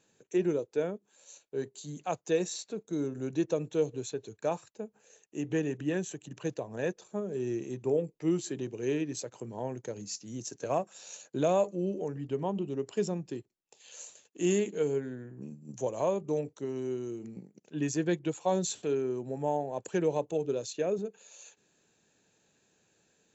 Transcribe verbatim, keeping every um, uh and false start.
et le latin, euh, qui attestent que le détenteur de cette carte est bel et bien ce qu'il prétend être, et, et donc peut célébrer les sacrements, l'Eucharistie, et cetera, là où on lui demande de le présenter. Et euh, voilà, donc euh, les évêques de France, euh, au moment, après le rapport de la S I A Z,